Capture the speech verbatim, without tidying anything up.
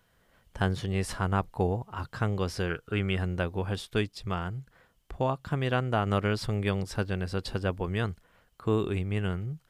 단순히 사납고 악한 것을 의미한다고 할 수도 있지만 포악함이란 단어를 성경 사전에서 찾아보면 그 의미는